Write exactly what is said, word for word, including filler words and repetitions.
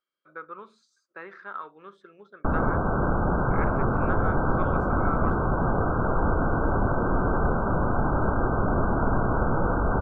ب بنُص تاريخها أو بنُص الموسم بتاعها عرفت إنها تخلّص على أرسنال.